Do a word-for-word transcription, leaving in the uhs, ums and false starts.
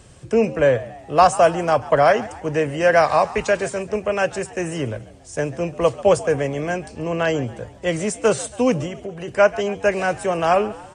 întâmple la Salina Pride cu devierea apei, ceea ce se întâmplă în aceste zile. Se întâmplă post-eveniment, nu înainte. Există studii publicate internațional